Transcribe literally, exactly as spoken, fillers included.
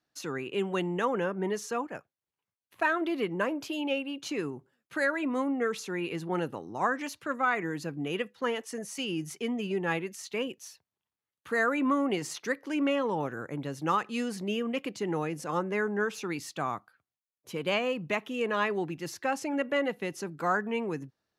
in Winona, Minnesota. Founded in nineteen eighty-two, Prairie Moon Nursery is one of the largest providers of native plants and seeds in the United States. Prairie Moon is strictly mail order and does not use neonicotinoids on their nursery stock. Today, Becky and I will be discussing the benefits of gardening with